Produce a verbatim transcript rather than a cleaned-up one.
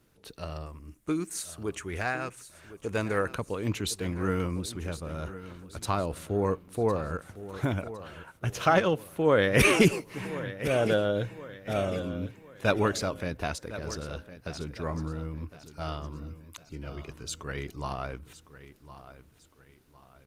um, booths, which we have, but then there are a couple of interesting rooms. We have a, a tile for for a tile foyer that uh, um, that works out fantastic as a as a drum room. Um, you know, we get this great live